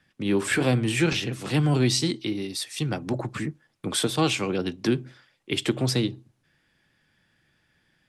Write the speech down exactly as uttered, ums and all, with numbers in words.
Mais au fur et à mesure, j'ai vraiment réussi et ce film m'a beaucoup plu. Donc ce soir, je vais regarder le deux et je te conseille.